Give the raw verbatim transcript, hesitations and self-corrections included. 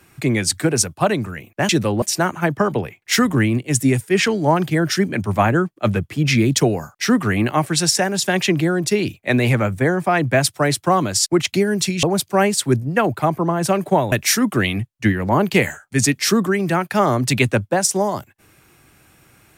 looking as good as a putting green. That's the It's not hyperbole. TruGreen is the official lawn care treatment provider of the P G A Tour. TruGreen offers a satisfaction guarantee, and they have a verified best price promise, which guarantees lowest price with no compromise on quality. At TruGreen, do your lawn care. Visit True Green dot com to get the best lawn.